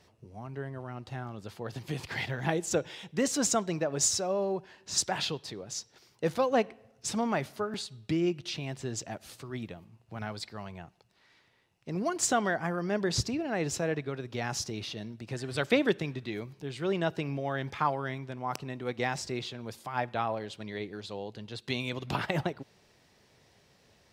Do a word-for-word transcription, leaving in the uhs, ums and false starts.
wandering around town as a fourth and fifth grader, right? So this was something that was so special to us. It felt like some of my first big chances at freedom when I was growing up. And one summer, I remember Stephen and I decided to go to the gas station because it was our favorite thing to do. There's really nothing more empowering than walking into a gas station with five dollars when you're eight years old and just being able to buy, like,